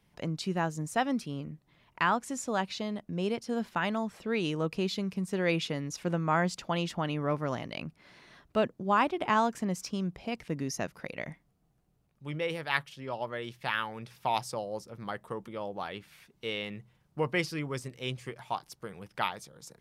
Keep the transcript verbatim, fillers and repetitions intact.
In two thousand seventeen, Alex's selection made it to the final three location considerations for the Mars twenty twenty rover landing. But why did Alex and his team pick the Gusev crater? We may have actually already found fossils of microbial life in what basically was an ancient hot spring with geysers in